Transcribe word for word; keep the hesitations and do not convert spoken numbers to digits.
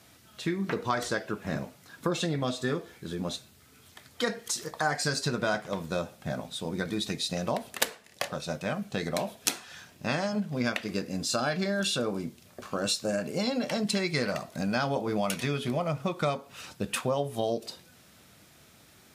to the Pi sector panel. First thing you must do is we must get access to the back of the panel. So what we got to do is take the stand off, press that down, take it off, and we have to get inside here. So we press that in and take it up. And now what we want to do is we want to hook up the twelve volt